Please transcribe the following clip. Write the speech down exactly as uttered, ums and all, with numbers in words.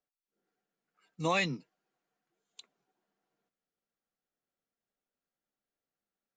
neun